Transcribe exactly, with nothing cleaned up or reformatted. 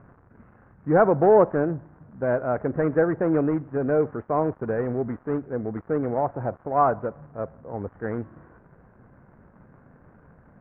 You have a bulletin that uh, contains everything you'll need to know for songs today, and we'll be sing- and we'll be singing. We'll also have slides up, up on the screen.